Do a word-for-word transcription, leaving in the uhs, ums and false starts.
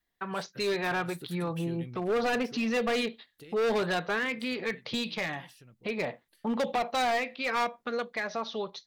मस्ती वगैरह भी की होगी, तो वो सारी चीजें भाई वो हो जाता है कि ठीक है, ठीक है, उनको पता है कि आप मतलब कैसा सोच